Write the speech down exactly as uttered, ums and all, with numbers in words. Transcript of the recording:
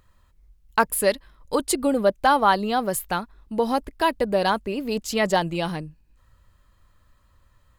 ਅਕਸਰ ਉੱਚ ਗੁਣਵੱਤਾ ਵਾਲੀਆਂ ਵਸਤਾਂ ਬਹੁਤ ਘੱਟ ਦਰਾਂ 'ਤੇ ਵੇਚੀਆਂ ਜਾਂਦੀਆਂ ਹਨ।